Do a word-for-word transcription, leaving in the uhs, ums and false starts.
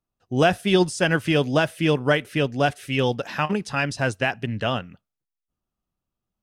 left field, center field, left field, right field, left field. How many times has that been done?